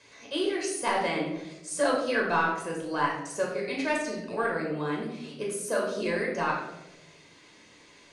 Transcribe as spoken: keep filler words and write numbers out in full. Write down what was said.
Eight or seven Sew Here boxes left. So if you're interested in ordering one, it's sew here dot